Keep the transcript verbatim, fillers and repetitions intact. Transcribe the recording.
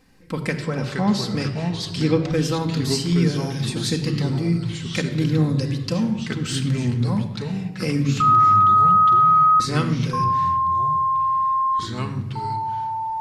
pour quatre fois la France, mais qui représente aussi, euh, sur cette étendue, quatre millions d'habitants, tous musulmans, et une zone de